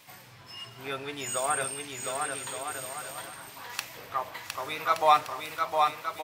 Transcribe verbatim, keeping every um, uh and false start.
Nghiêng mới nhìn rõ được, mới nhìn rõ được, rõ được. Cọc, cọc pin carbon, cọc pin carbon, carbon.